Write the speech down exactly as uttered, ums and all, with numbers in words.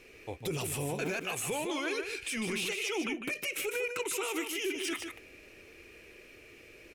Oh, de l'avant? Eh ben, l'avant Noël, tu aurais chaque jour une petite fenêtre comme ça avec qui